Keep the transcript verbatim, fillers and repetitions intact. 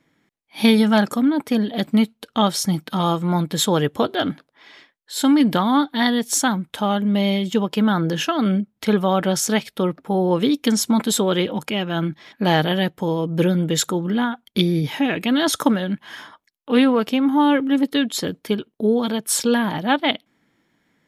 Hej och välkomna till ett nytt avsnitt av Montessori-podden, som idag är ett samtal med Joakim Andersson, till vardags rektor på Vikens Montessori och även lärare på Brunnby skola i Höganäs kommun. Och Joakim har blivit utsedd till årets lärare.